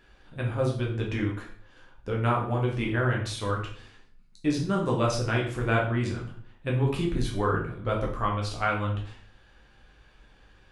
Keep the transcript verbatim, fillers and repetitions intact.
and husband the Duke, though not one of the errant sort, is none the less a knight for that reason, and will keep his word about the promised island.